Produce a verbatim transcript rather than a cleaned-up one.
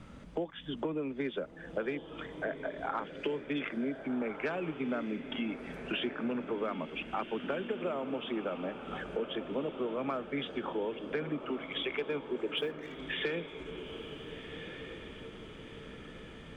box της Golden Visa. Δηλαδή αυτό δείχνει τη μεγάλη δυναμική του συγκεκριμένου προγράμματος. Από την άλλη πλευρά όμως είδαμε ότι το συγκεκριμένο πρόγραμμα δυστυχώς δεν λειτουργήσε και δεν δούλεψε σε